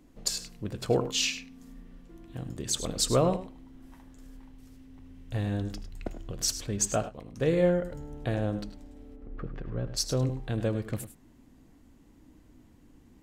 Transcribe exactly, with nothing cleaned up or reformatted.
with the torch. And this one as well. And let's place that one there and put the redstone, and then we can